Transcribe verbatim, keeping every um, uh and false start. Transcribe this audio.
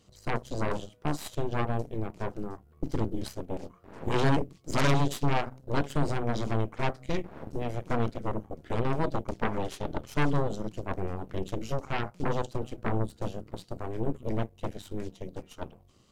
Wystarczy założyć pas ściężarem i na pewno utrudnisz sobie ruch. Jeżeli zależy Ci na lepszym zaangażowaniu klatki, nie wykonuj tego ruchu pionowo, tylko pochylaj się do przodu, zwróć uwagę na napięcie brzucha. Może w tym Ci pomóc też wyprostowanie nóg i lekkie wysunięcie ich do przodu.